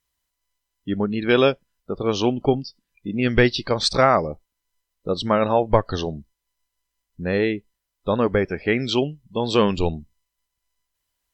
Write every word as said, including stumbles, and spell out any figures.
Je moet niet willen dat er een zon komt die niet een beetje kan stralen. Dat is maar een halfbakken zon. Nee, dan ook beter geen zon dan zo'n zon.